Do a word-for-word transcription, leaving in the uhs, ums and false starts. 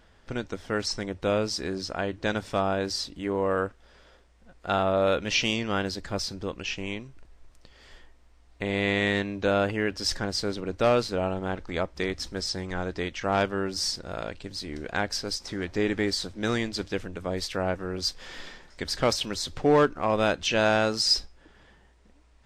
Open it, the first thing it does is identifies your uh, machine. Mine is a custom built machine. And uh, here it just kind of says what it does. It automatically updates missing, out-of-date drivers, uh, gives you access to a database of millions of different device drivers, gives customer support, all that jazz.